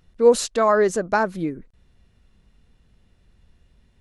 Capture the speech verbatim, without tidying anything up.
Your star is above you.